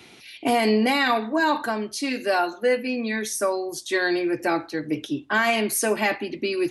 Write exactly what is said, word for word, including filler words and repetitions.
And now, welcome to the Living Your Soul's Journey with Doctor Vicki. I am so happy to be with